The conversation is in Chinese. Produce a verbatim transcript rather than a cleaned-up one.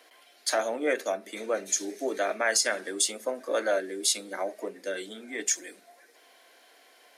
彩虹乐团平稳逐步地迈向流行风格的流行摇滚的音乐主流。